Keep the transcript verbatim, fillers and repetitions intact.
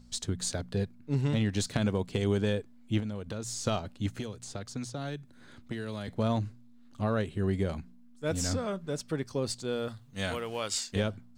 to accept it, mm-hmm. and you're just kind of okay with it, even though it does suck. You feel it sucks inside, but you're like, well, all right, here we go. That's you know? uh, that's pretty close to yeah. what it was. Yep.